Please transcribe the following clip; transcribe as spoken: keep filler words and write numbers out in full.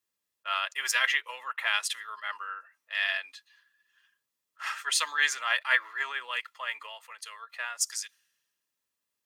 Uh, it was actually overcast, if you remember, and for some reason, I I really like playing golf when it's overcast 'cause it